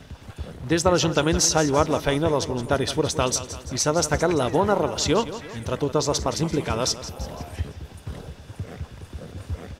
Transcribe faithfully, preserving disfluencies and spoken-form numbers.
Des de l'Ajuntament s'ha lloat la feina dels voluntaris forestals i s'ha destacat la bona relació entre totes les parts implicades.